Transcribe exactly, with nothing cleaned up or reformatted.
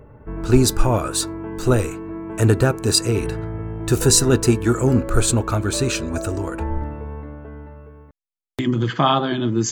Please pause, play, and adapt this aid to facilitate your own personal conversation with the Lord. In the name of the Father, and of the